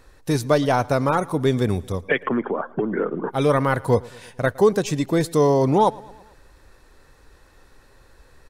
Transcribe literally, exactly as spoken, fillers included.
Te sbagliata. Marco, benvenuto. Eccomi qua, buongiorno. Allora Marco, raccontaci di questo nuovo